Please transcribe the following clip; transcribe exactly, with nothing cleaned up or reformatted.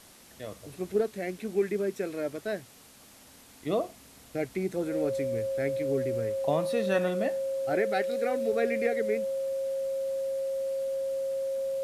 क्या होता है उसमें? पूरा थैंक यू गोल्डी भाई चल रहा है, पता है? यो थर्टी थाउजेंड वॉचिंग में थैंक यू गोल्डी भाई। कौन से चैनल में? अरे बैटल ग्राउंड मोबाइल इंडिया के मेन